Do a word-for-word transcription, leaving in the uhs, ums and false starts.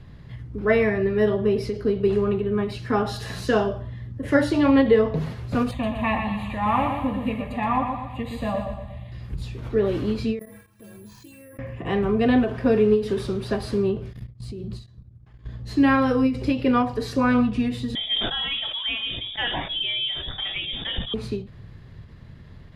rare in the middle basically, but you want to get a nice crust. So the first thing I'm going to do is I'm just going to pat this dry with a paper towel, just so it's really easier. And I'm going to end up coating these with some sesame seeds. So now that we've taken off the slimy juices, seeds.